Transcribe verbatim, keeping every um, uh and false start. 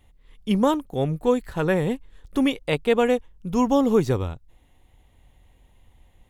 ইমান কমকৈ খালে তুমি একেবাৰে দুৰ্বল হৈ যাবা।